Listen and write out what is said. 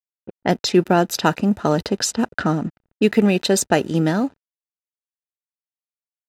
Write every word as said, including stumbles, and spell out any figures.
at two broads talking politics dot com. You can reach us by email